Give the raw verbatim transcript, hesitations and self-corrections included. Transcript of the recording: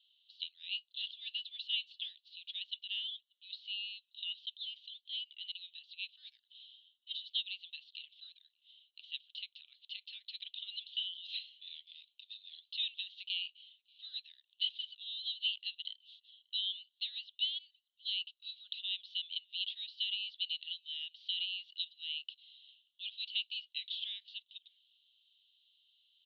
Interesting, right? That's where that's where science starts. You try something out, you see possibly something, and then you investigate further. It's just nobody's investigated further, except for TikTok. TikTok took it upon themselves. Yeah, okay, get in there. To investigate further. This is all of the evidence. Um, there has been, like, over time, some in vitro studies, meaning in a lab studies of, like, what if we take these extracts of